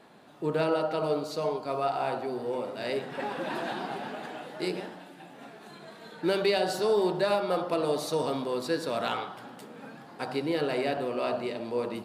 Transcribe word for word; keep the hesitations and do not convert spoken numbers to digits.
Udahlah telonsong kawa aju lai. Iya kan? Nabi sudah mempelosok hamba seseorang. Akhirnya laya dulu adi ambo di